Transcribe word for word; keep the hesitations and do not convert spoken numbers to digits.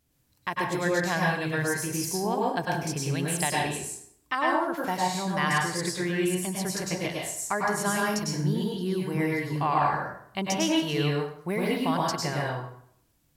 At the Georgetown University School of Continuing Studies. Our professional master's degrees and certificates are designed to meet you where you are and take you where you want to go.